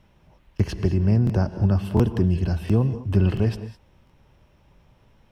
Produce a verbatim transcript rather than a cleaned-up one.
experimenta una fuerte migración del resto